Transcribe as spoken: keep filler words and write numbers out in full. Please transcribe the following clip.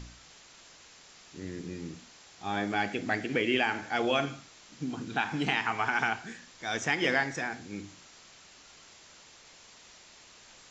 ừ, ừ. Rồi mà bạn chuẩn bị đi làm, à quên mình làm nhà mà. Cờ sáng giờ ăn sao? Ừ.